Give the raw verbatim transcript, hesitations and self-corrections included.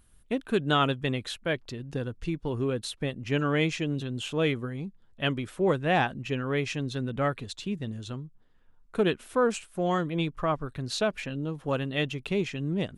It could not have been expected that a people who had spent generations in slavery, and before that generations in the darkest heathenism, could at first form any proper conception of what an education meant.